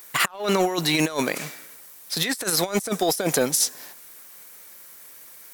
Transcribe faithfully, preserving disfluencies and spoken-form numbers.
how in the world do you know me? So Jesus has this one simple sentence,